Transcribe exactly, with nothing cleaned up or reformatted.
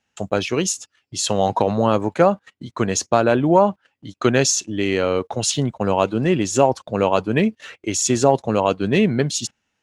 sont pas juristes, ils sont encore moins avocats, ils connaissent pas la loi, ils connaissent les euh, consignes qu'on leur a données, les ordres qu'on leur a donnés, et ces ordres qu'on leur a donnés, même si